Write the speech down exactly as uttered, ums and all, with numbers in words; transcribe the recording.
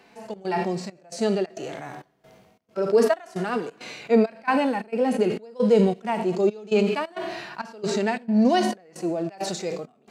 como la concentración de la tierra. Propuesta razonable, enmarcada en las reglas del juego democrático y orientada a solucionar nuestra desigualdad socioeconómica.